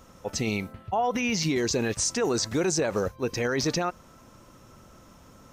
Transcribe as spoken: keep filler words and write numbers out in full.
team all these years, and it's still as good as ever. Letteri's Italian.